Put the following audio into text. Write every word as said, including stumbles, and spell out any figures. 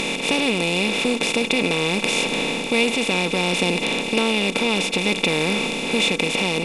Suddenly, Fuchs looked at Max, raised his eyebrows, and nodded across to Victor, who shook his head.